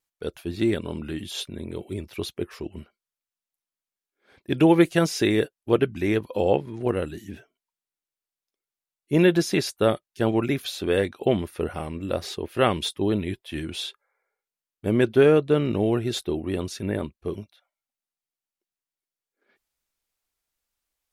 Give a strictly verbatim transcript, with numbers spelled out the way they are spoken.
för genomlysning och introspektion. Det är då vi kan se vad det blev av våra liv. In i det sista kan vår livsväg omförhandlas och framstå i nytt ljus, men med döden når historien sin ändpunkt.